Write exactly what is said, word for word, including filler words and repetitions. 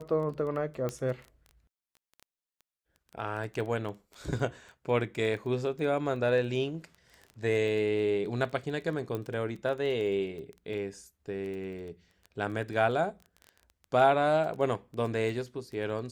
no tengo nada que hacer. Ay, qué bueno. Porque justo te iba a mandar el link de una página que me encontré ahorita de este la Met Gala para, bueno, donde ellos pusieron